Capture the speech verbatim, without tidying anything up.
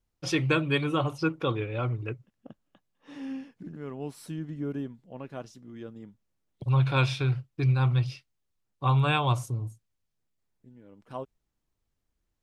Gerçekten denize hasret kalıyor ya millet. Bilmiyorum, o suyu bir göreyim. Ona karşı bir uyanayım. Ona karşı dinlenmek. Anlayamazsınız. Bilmiyorum. Kalk